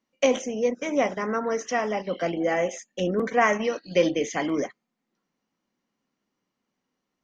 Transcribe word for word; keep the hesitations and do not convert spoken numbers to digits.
El siguiente diagrama muestra a las localidades en un radio de de Saluda.